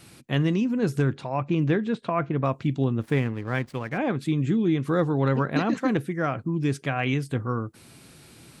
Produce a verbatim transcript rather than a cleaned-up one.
And then even as they're talking, they're just talking about people in the family, right? So like, I haven't seen Julie in forever, whatever. And I'm trying to figure out who this guy is to her.